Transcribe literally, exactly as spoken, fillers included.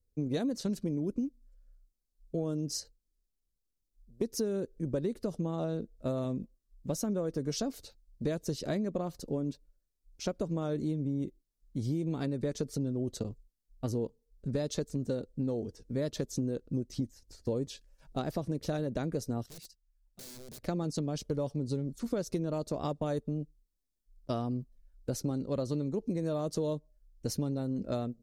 wir haben jetzt fünf Minuten und bitte überleg doch mal, ähm, was haben wir heute geschafft? Wer hat sich eingebracht? Und schreib doch mal irgendwie jedem eine wertschätzende Note. Also wertschätzende Note, wertschätzende Notiz zu Deutsch. Einfach eine kleine Dankesnachricht. Kann man zum Beispiel auch mit so einem Zufallsgenerator arbeiten, ähm, dass man, oder so einem Gruppengenerator, dass man dann äh,